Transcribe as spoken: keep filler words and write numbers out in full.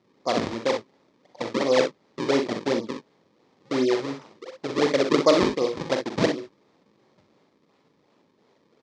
para meter control de break and point. Y el break era culpable, todo prácticamente.